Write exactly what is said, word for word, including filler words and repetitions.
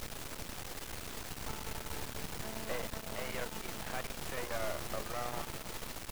Hey, hey, yo, Keith, how do you say uh, alarm?